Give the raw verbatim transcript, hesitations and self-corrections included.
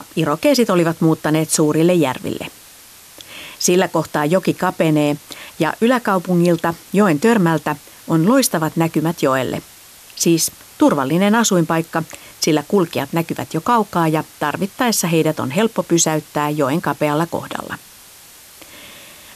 irokeesit olivat muuttaneet suurille järville. Sillä kohtaa joki kapenee ja yläkaupungilta, joen törmältä, on loistavat näkymät joelle. Siis turvallinen asuinpaikka, sillä kulkijat näkyvät jo kaukaa ja tarvittaessa heidät on helppo pysäyttää joen kapealla kohdalla.